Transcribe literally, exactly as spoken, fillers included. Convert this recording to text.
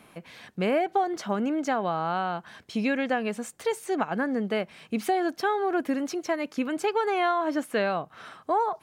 매번 전임자와 비교를 당해서 스트레스 많았는데 입사해서 처음으로 들은 칭찬에 기분 최고네요 하셨어요. 어?